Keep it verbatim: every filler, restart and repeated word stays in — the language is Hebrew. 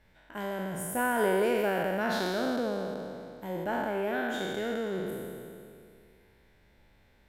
על המסע ללב האדמה של לונדון, על בד הים של תיאודוריס.